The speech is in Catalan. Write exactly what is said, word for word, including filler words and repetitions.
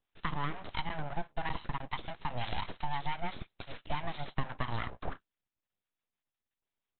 Abans era un grup d'unes quaranta-cinc famílies, que de vegades cristianes estan parlant.